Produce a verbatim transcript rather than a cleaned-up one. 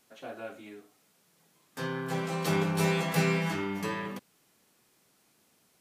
which I love you.